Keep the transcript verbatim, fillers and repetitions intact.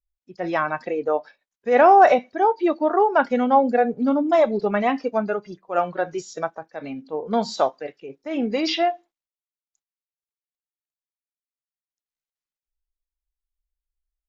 italiana, credo. Però è proprio con Roma che non ho un gran- non ho mai avuto, ma neanche quando ero piccola, un grandissimo attaccamento. Non so perché. Te invece?